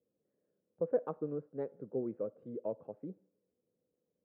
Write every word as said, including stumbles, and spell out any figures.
Perfect afternoon snack to go with your tea or coffee.